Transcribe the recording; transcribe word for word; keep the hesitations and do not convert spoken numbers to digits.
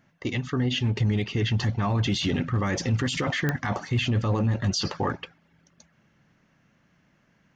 The Information and Communication Technologies Unit provides infrastructure, application development, and support.